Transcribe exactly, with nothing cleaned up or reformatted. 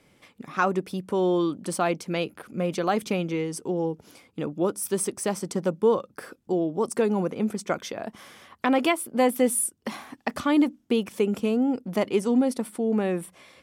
You know, how do people decide to make major life changes? Or, you know, what's the successor to the book? Or what's going on with infrastructure? And I guess there's this a kind of big thinking that is almost a form of